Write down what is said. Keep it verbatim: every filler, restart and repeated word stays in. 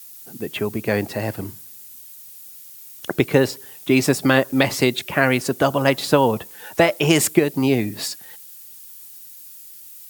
that you'll be going to heaven. Because Jesus' ma- message carries a double-edged sword. There is good news.